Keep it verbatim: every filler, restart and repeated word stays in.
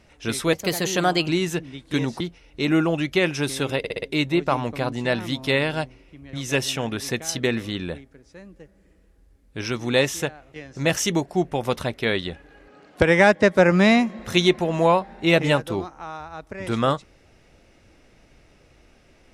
Je souhaite que ce chemin d'église que nous et le long duquel je serai aidé par mon cardinal vicaire, l'isation de cette si belle ville. Je vous laisse. Merci beaucoup pour votre accueil. Priez pour moi et à bientôt. Demain,